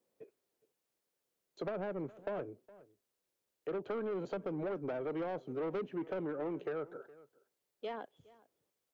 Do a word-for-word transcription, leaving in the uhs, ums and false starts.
It's about having fun. It'll turn you into something more than that. It'll be awesome. It'll eventually become your own character. Yes.